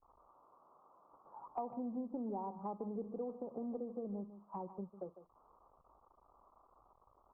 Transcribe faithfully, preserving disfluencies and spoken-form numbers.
Auch in diesem Jahr haben wir große Unregelmäßigkeiten fest.